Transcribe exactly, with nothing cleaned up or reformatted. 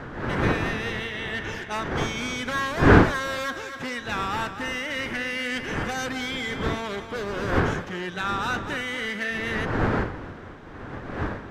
खिलाते हैं गरीबों को खिलाते हैं।